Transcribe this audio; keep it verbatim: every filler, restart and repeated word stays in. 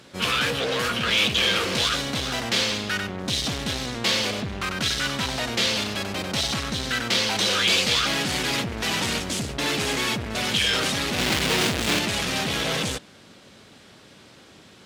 Five, four, three, two, one. Three, one. Two.